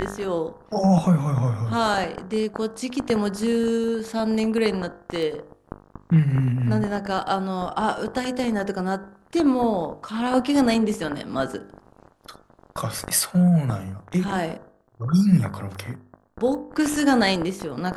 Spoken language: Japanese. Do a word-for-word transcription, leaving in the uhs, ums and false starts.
ですよ。ああ、はいはいはいはい。はい。で、こっち来てもじゅうさんねんぐらいになって、うんうんうん。なんでなんか、あの、あ、歌いたいなとかなっても、カラオケがないんですよね、まず。か、えそうなんや。え、はい。ないんや、カラオケ。ボックスがないんですよ。なん